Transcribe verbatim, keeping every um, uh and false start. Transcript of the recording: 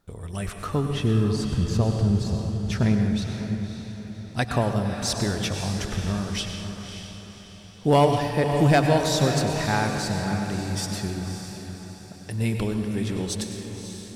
or life coaches, consultants, trainers. I call them spiritual entrepreneurs, who, all ha- who have all sorts of hacks and remedies to enable individuals to